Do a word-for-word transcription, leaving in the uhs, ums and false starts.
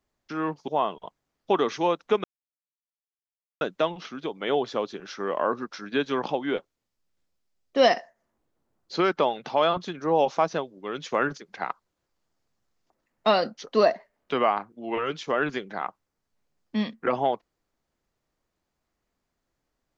师换了，或者说根本根本当时就没有萧琴师，而是直接就是皓月。对，所以等陶阳进去之后，发现五个人全是警察。呃，对，对吧？五个人全是警察。嗯，然后